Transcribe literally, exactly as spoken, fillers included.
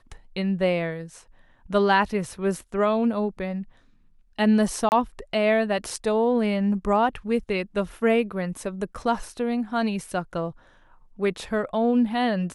in theirs. The lattice was thrown open, and the soft air that stole in brought with it the fragrance of the clustering honeysuckle, which her own hands